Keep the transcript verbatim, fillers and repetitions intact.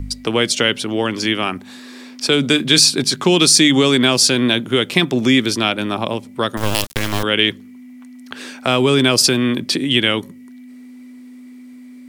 the White Stripes and Warren Zevon. So the, just it's cool to see Willie Nelson, who I can't believe is not in the Hall of, Rock and Roll Hall of Fame already. Uh, Willie Nelson, t- you know,